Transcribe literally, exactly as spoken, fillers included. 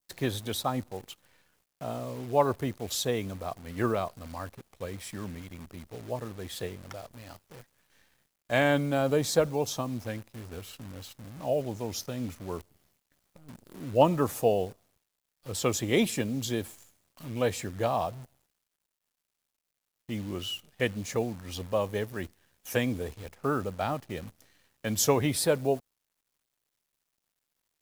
his disciples, uh, what are people saying about me? You're out in the marketplace, you're meeting people. What are they saying about me out there? And uh, they said, well, some think you this and this. And all of those things were wonderful associations, if unless you're God. He was head and shoulders above everything they had heard about him. And so he said, well,